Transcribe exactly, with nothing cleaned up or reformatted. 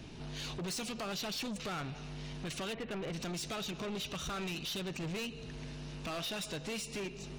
ובסוף הפרשה שוב פעם מפרט את המספר של כל משפחה משבט לוי, פרשה סטטיסטית,